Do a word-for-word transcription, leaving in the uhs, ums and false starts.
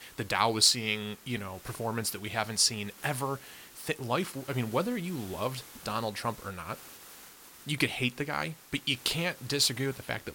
The DAO was seeing, you know, performance that we haven't seen ever. Th- life, I mean, whether you loved Donald Trump or not, you could hate the guy, but you can't disagree with the fact that